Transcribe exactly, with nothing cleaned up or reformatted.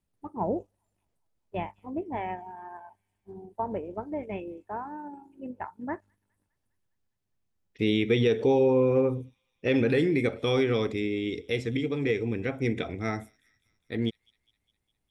mất ngủ. Dạ, không biết là uh, con bị vấn đề này có nghiêm trọng không bác? Thì bây giờ cô em đã đến đi gặp tôi rồi thì em sẽ biết vấn đề của mình rất nghiêm trọng ha. Em